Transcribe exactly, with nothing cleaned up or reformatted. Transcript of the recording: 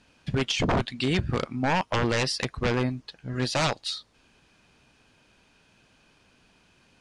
which would give more or less equivalent results.